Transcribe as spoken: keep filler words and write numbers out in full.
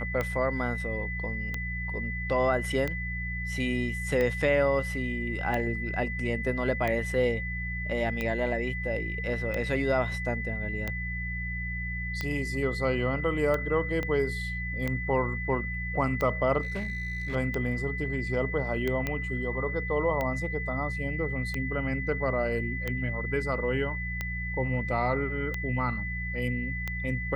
performance o con, con todo al cien, si se ve feo, si al, al cliente no le parece eh, amigable a la vista, y eso, eso ayuda bastante en realidad. Sí, sí, o sea, yo en realidad creo que pues en, por, por cuanta parte la inteligencia artificial pues ayuda mucho y yo creo que todos los avances que están haciendo son simplemente para el, el mejor desarrollo como tal humano en, en